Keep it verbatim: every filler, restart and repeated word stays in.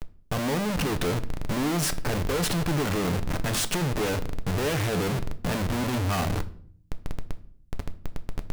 A moment later, Louise had burst into the room and stood there, bareheaded and breathing hard.